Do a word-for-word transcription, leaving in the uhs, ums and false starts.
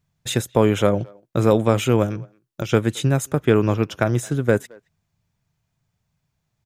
się spojrzał, zauważyłem, że wycina z papieru nożyczkami sylwetki.